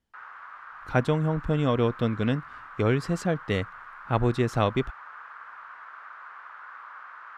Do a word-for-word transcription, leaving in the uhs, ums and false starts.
가정 형편이 어려웠던 그는 열세 살 때 아버지의 사업이